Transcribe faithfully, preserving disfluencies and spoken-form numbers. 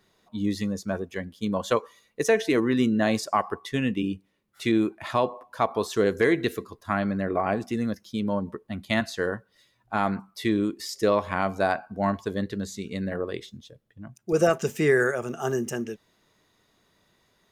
using this method during chemo. So it's actually a really nice opportunity to help couples through a very difficult time in their lives dealing with chemo and, and cancer, um, to still have that warmth of intimacy in their relationship, you know, without the fear of an unintended.